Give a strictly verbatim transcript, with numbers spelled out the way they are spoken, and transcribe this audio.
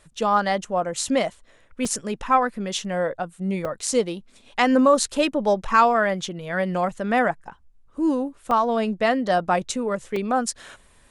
John Edgewater Smith, recently Power Commissioner of New York City, and the most capable power engineer in North America, who, following Benda by two or three months,